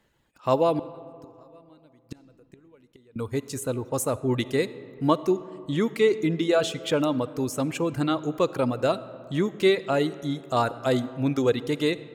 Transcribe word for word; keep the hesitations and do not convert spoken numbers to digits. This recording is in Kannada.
ಹವಾಮಾನ ಮತ್ತು ಹವಾಮಾನ ವಿಜ್ಞಾನದ ತಿಳುವಳಿಕೆಯನ್ನು ಹೆಚ್ಚಿಸಲು ಹೊಸ ಹೂಡಿಕೆ ಮತ್ತು ಯುಕೆ ಇಂಡಿಯಾ ಶಿಕ್ಷಣ ಮತ್ತು ಸಂಶೋಧನಾ ಉಪಕ್ರಮದ ಯುಕೆಐಇಆರ್ಐ ಮುಂದುವರಿಕೆಗೆ